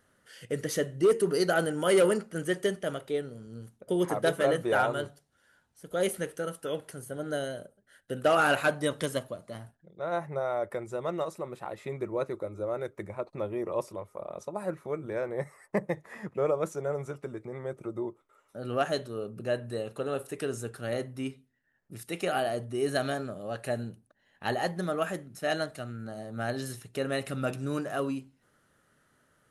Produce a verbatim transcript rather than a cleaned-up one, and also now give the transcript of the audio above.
انت شديته بعيد عن الميه وانت نزلت انت مكانه من قوه حبيب الدفع اللي قلبي انت يا عم. عملته. بس كويس انك تعرف تعوم، كان زماننا بندور على حد ينقذك وقتها. لا احنا كان زماننا اصلا مش عايشين دلوقتي، وكان زمان اتجاهاتنا غير اصلا، فصباح الفل يعني. لولا بس ان انا نزلت الاتنين متر دول. الواحد بجد كل ما يفتكر الذكريات دي بيفتكر على قد ايه زمان وكان، على قد ما الواحد فعلا كان، معلش في الكلمه يعني، كان مجنون قوي.